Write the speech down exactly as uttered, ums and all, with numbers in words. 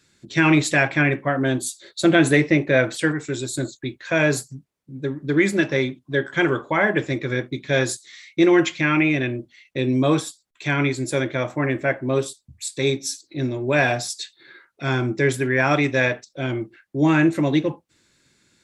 county staff, county departments, sometimes they think of service resistance because the, the reason that they, they're kind of required to think of it because in Orange County and in, in most counties in Southern California, in fact, most states in the West, um, there's the reality that um, one, from a legal